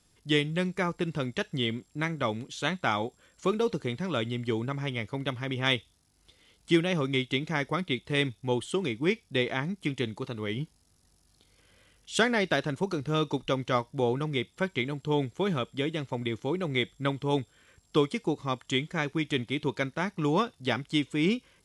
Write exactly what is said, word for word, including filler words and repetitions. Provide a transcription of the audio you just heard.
về nâng cao tinh thần trách nhiệm, năng động, sáng tạo, phấn đấu thực hiện thắng lợi nhiệm vụ năm hai nghìn không trăm hai mươi hai. Chiều nay, hội nghị triển khai quán triệt thêm một số nghị quyết, đề án, chương trình của Thành ủy. Sáng nay tại thành phố Cần Thơ, Cục Trồng trọt, Bộ Nông nghiệp Phát triển Nông thôn phối hợp với Văn phòng Điều phối Nông nghiệp Nông thôn tổ chức cuộc họp triển khai quy trình kỹ thuật canh tác lúa, giảm chi phí